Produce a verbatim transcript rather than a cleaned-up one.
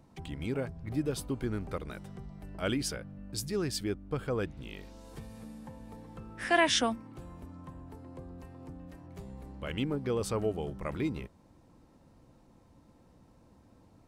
Мира, где доступен интернет. Алиса, сделай свет похолоднее. Хорошо. Помимо голосового управления,